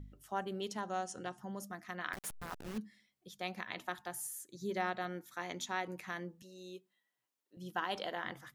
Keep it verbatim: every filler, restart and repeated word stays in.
vor dem Metaverse und davor muss man keine Angst haben. Ich denke einfach, dass jeder dann frei entscheiden kann, wie, wie weit er da einfach